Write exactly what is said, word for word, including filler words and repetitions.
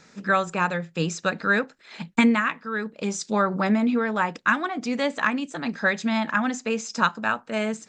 Girls Gather Facebook group. And that group is for women who are like, I want to do this. I need some encouragement. I want a space to talk about this.